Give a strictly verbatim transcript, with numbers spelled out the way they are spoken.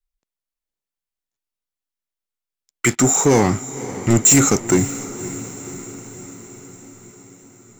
Петуха, ну тихо ты.